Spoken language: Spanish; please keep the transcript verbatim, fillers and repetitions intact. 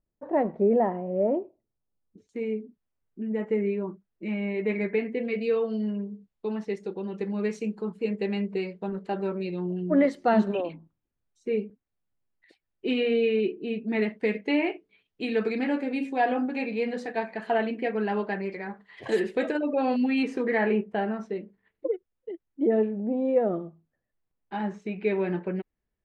Tranquila, ¿eh? Sí, ya te digo. Eh, de repente me dio un... ¿Cómo es esto? Cuando te mueves inconscientemente cuando estás dormido. Un, Un espasmo. Un... Sí. Y, y me desperté y lo primero que vi fue al hombre riéndose a carcajada limpia con la boca negra. Fue todo como muy surrealista, no sé. Dios mío. Así que bueno, pues no.